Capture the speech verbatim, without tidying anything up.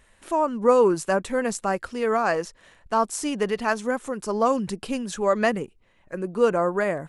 Fawn Rose, thou turnest thy clear eyes, thou'lt see that it has reference alone to kings who are many, and the good are rare.